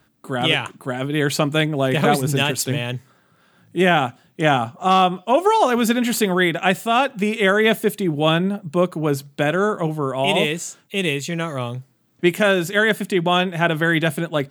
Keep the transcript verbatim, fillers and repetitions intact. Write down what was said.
gravi- yeah. gravity or something. Like that, that was, was nuts, interesting, man. Yeah. Yeah. Um, overall, it was an interesting read. I thought the Area fifty-one book was better overall. It is. It is. You're not wrong. Because Area fifty-one had a very definite, like,